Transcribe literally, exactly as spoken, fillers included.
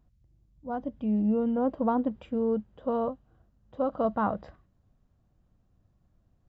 What do you not want to talk, talk about?